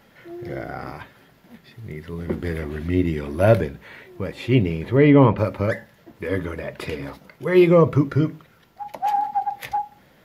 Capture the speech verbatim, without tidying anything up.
Yeah, she needs a little bit of remedial loving. What she needs. Where are you going, Pup Pup? There go that tail. Where are you going, Poop Poop?